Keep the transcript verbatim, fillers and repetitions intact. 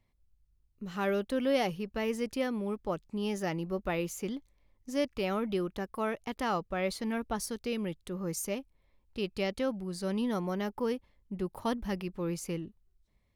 ভাৰতলৈ আহি পাই যেতিয়া মোৰ পত্নীয়ে জানিব পাৰিছিল যে তেওঁৰ দেউতাকৰ এটা অপাৰেশ্যনৰ পাছতেই মৃত্যু হৈছে তেতিয়া তেওঁ বুজনি নমনাকৈ দুখত ভাগি পৰিছিল।